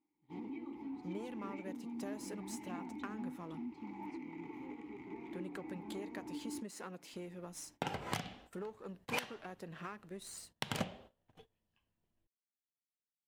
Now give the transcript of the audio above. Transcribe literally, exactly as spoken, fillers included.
Meermalen werd ik thuis en op straat aangevallen. Toen ik op een keer catechismus aan het geven was, vloog een kogel uit een haakbus